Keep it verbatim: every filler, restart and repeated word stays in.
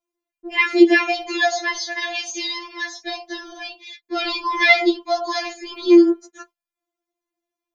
Gráfica, vínculos personales tienen un aspecto muy poligonal y poco definido.